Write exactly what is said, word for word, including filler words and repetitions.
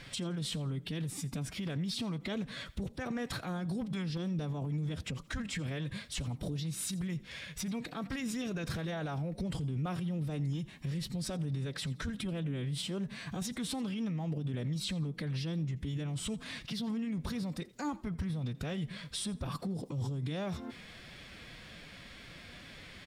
sur lequel s'est inscrit la mission locale pour permettre à un groupe de jeunes d'avoir une ouverture culturelle sur un projet ciblé. C'est donc un plaisir d'être allé à la rencontre de Marion Vanier, responsable des actions culturelles de la Luciole, ainsi que Sandrine, membre de la mission locale jeune du Pays d'Alençon, qui sont venus nous présenter un peu plus en détail ce parcours regard.